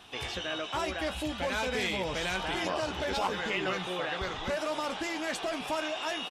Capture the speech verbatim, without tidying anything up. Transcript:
Es una locura. ¡Ay, qué fútbol penalti, tenemos! Penalti. ¡Quita el penalti! ¡Qué locura! Pedro Martín, esto en